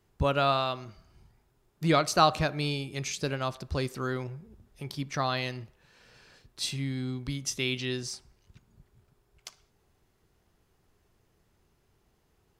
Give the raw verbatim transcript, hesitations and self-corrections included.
But um, the art style kept me interested enough to play through and keep trying to beat stages.